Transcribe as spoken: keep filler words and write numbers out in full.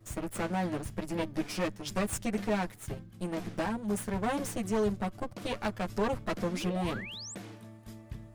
рационально распределять бюджет, ждать скидок и акций. Иногда мы срываемся и делаем покупки, о которых потом жалеем.